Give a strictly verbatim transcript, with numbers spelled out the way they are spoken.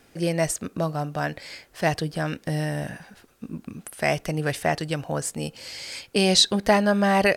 Én ezt magamban fel tudjam ö, fejteni, vagy fel tudjam hozni. És utána már